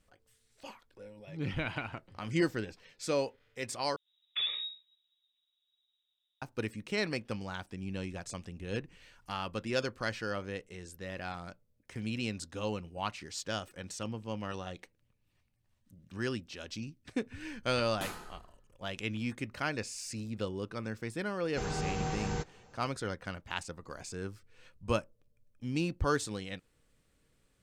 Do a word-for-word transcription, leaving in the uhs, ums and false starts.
like, fuck. They're like, yeah. I'm here for this. So it's our but if you can make them laugh, then you know you got something good. Uh, but the other pressure of it is that uh, comedians go and watch your stuff, and some of them are like really judgy. They're like, oh, like, and you could kind of see the look on their face. They don't really ever say anything. Comics are like kind of passive aggressive, but me personally, and